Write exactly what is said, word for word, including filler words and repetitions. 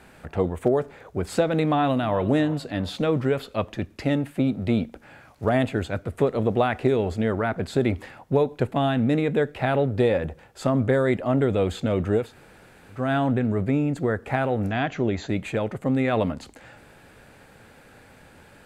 October fourth, with seventy mile an hour winds and snow drifts up to ten feet deep. Ranchers at the foot of the Black Hills near Rapid City woke to find many of their cattle dead, some buried under those snow drifts, drowned in ravines where cattle naturally seek shelter from the elements.